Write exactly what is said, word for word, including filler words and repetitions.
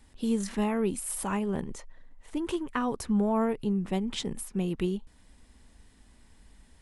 He is very silent, thinking out more inventions, maybe.